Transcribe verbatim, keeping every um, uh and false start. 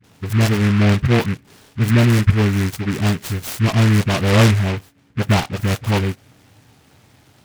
has never been more important, as many employees will be anxious not only about their own health, but that of their colleagues.